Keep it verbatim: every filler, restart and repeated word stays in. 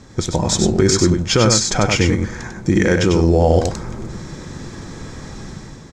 as possible, basically just touching the edge of the wall.